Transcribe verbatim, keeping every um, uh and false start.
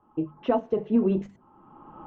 Just a few weeks